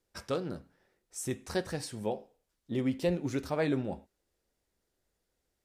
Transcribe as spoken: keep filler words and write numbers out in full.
cartonne, c'est très très souvent les week-ends où je travaille le moins.